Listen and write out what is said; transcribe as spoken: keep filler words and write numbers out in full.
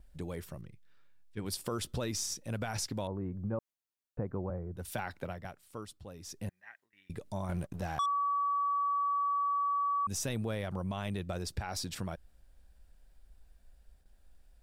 away from me. If it was first place in a basketball league, no take away the fact that I got first place in that league on that. The same way I'm reminded by this passage from my